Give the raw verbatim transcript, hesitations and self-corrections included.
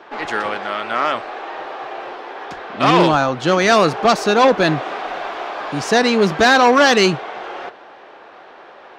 Get your early no, no. Meanwhile, oh. Joey Ellis busted open. He said he was battle ready.